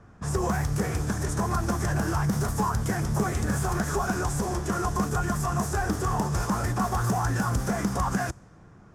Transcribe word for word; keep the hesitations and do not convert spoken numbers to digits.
Su equipo es comando que no like the fucking queen. Eso mejora lo suyo, lo contrario solo centro. Arriba, abajo, adelante y pa' dentro.